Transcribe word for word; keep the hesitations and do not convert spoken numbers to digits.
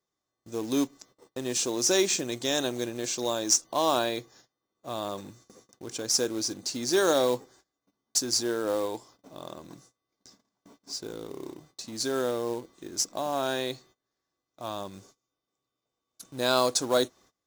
the loop initialization, again, I'm going to initialize I, um, which I said was in T zero, to zero. Um, so T zero is I. Um, now to write